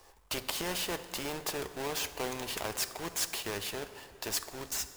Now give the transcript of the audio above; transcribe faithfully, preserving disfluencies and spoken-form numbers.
Die Kirche diente ursprünglich als Gutskirche des Guts